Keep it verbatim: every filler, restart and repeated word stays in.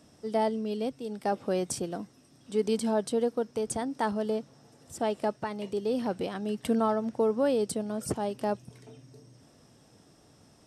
ডাল মিলে তিন কাপ হয়েছিল। যদি ঝরঝরে করতে চান তাহলে ছয় কাপ পানি দিলেই হবে। আমি একটু নরম করব, এই জন্য ছয় কাপ